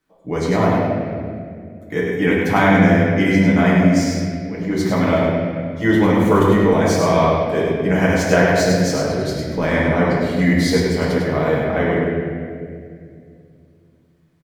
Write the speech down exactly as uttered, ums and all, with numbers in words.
was young. It, you know, time in the eighties and the nineties when he was coming up, he was one of the first people I saw that, you know, had a stack of synthesizers to play. I was a huge synthesizer guy. I would